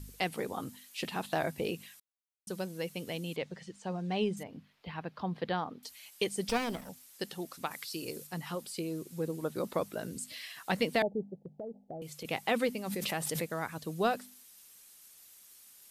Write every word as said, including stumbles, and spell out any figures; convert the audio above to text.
everyone should have therapy, of whether they think they need it because it's so amazing to have a confidant. It's a journal that talks back to you and helps you with all of your problems. I think therapy is just a safe space to get everything off your chest, to figure out how to work